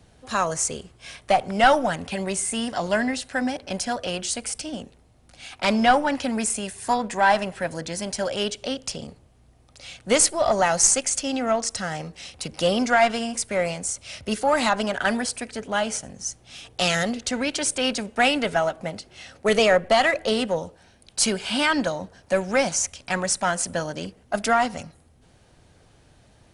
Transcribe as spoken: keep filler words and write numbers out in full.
policy that no one can receive a learner's permit until age sixteen, and no one can receive full driving privileges until age eighteen. This will allow sixteen-year-olds time to gain driving experience before having an unrestricted license and to reach a stage of brain development where they are better able to handle the risk and responsibility of driving.